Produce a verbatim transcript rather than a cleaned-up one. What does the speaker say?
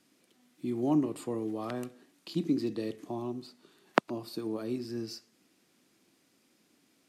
He wandered for a while, keeping the date palms of the oasis